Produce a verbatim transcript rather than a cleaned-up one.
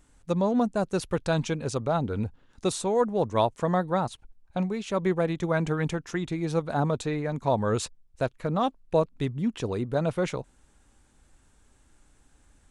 The moment that this pretension is abandoned, the sword will drop from our grasp, and we shall be ready to enter into treaties of amity and commerce that cannot but be mutually beneficial.